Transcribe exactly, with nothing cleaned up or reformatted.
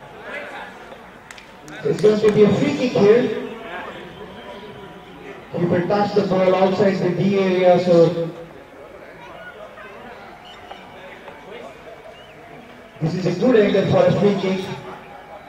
So it's going to be a free kick here. Keeper touched the ball outside the D area, so this is a good angle for a free kick.